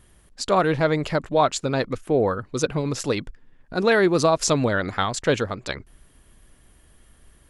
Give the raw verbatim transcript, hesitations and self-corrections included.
Stoddard, having kept watch the night before, was at home asleep, and Larry was off somewhere in the house treasure hunting.